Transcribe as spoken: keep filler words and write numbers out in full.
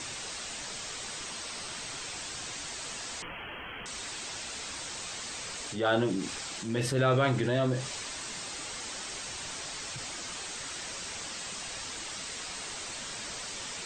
Yani mesela ben Güney Amerika...